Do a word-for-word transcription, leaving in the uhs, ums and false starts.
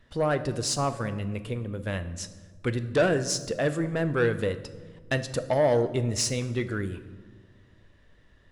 applied to the sovereign in the Kingdom of Ends, but it does to every member of it, and to all in the same degree.